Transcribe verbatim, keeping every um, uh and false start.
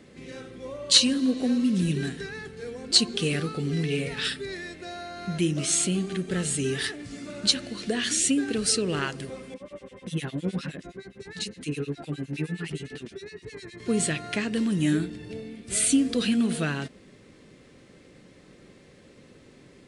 Te amo como menina, te quero como mulher. Dê-me sempre o prazer de acordar sempre ao seu lado e a honra de tê-lo como meu marido, pois a cada manhã sinto renovado